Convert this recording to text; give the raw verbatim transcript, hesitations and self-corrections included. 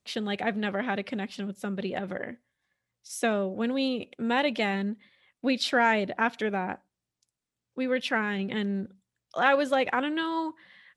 like I've never had a connection with somebody ever. So when we met again, we tried after that. We were trying, and I was like, I don't know